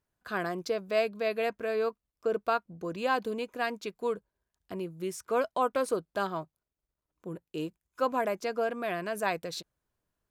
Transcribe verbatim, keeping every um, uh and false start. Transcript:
खाणांचे वेगवेगळे प्रयोग करपाक बरी आधुनीक रांदचीकूड आनी विसकळ ओटो सोदतां हांव, पूण एक्क भाड्याचें घर मेळना जाय तशें.